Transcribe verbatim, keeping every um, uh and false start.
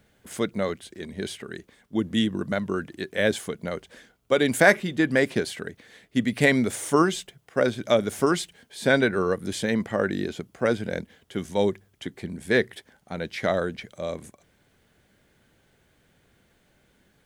footnotes in history would be remembered as footnotes. But in fact, he did make history. He became the first pres- uh, the first senator of the same party as a president to vote to convict on a charge of